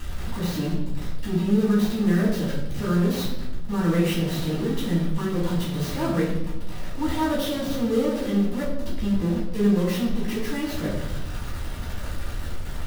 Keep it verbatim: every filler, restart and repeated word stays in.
Question. Do the university merits of thoroughness, moderation of standards, and final touch of discovery would have a chance to live and grip the people in a motion picture transcript?